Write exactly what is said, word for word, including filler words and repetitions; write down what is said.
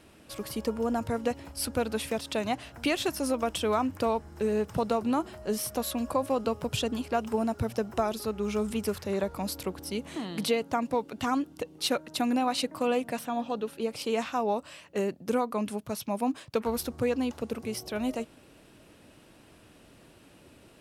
konstrukcji. To było naprawdę super doświadczenie. Pierwsze, co zobaczyłam, to y, podobno stosunkowo do poprzednich lat było naprawdę bardzo dużo widzów tej rekonstrukcji, hmm. gdzie tam, po, tam ciągnęła się kolejka samochodów i jak się jechało y, drogą dwupasmową, to po prostu po jednej i po drugiej stronie tak